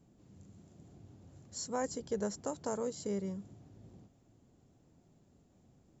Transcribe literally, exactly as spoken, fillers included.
сватики до сто второй серии